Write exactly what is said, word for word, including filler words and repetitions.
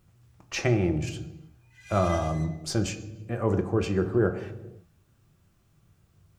changed um, since over the course of your career.